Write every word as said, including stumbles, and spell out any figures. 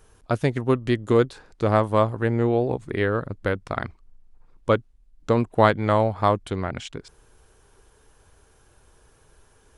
I think it would be good to have a renewal of the ear at bedtime, but don't quite know how to manage this.